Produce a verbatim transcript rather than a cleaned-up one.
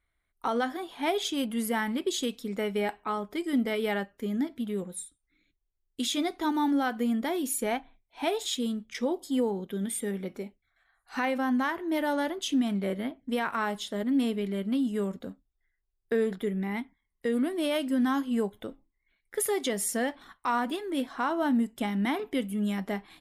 Allah'ın her şeyi düzenli bir şekilde ve altı günde yarattığını biliyoruz. İşini tamamladığında ise her şeyin çok iyi olduğunu söyledi. Hayvanlar meraların çimenleri veya ağaçların meyvelerini yiyordu. Öldürme, ölüm veya günah yoktu. Kısacası Adem ve Havva mükemmel bir dünyada